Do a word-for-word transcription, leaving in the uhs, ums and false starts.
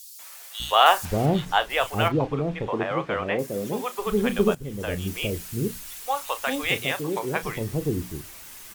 বাহ, আজি আপোনাৰ সকলো সহায়ৰ কাৰণে বহুত বহুত ধন্যবাদ মিষ্টাৰ স্মিথ। মই সঁচাকৈয়ে এয়া প্ৰশংসা কৰিছোঁ।